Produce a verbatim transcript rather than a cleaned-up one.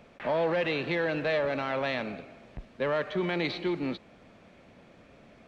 Already here and there in our land, there are too many students